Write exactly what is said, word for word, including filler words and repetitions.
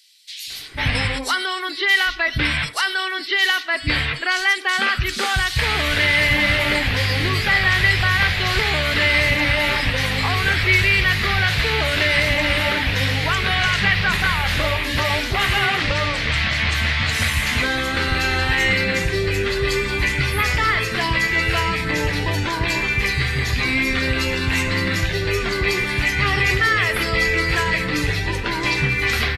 Quando non ce la fai più, quando non ce la fai più, rallenta la circolazione, Nutella nel barattolone, ho un'aspirina a colazione, quando la testa fa bom bom bom bom, mai più la testa che fa bum bum bum, più al rimedio che sai più.